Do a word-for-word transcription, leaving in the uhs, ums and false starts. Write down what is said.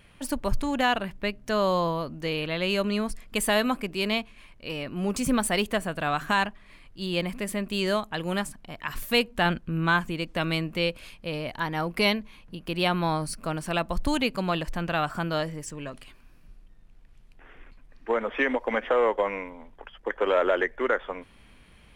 Su postura respecto de la ley ómnibus, que sabemos que tiene eh, muchísimas aristas a trabajar, y en este sentido algunas eh, afectan más directamente eh, a Neuquén, y queríamos conocer la postura y cómo lo están trabajando desde su bloque. Bueno, sí, hemos comenzado con, por supuesto, la, la lectura. Son